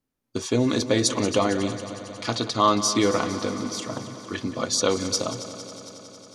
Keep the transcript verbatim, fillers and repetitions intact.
The film is based on a diary, Catatan Seorang Demonstrant, written by So himself.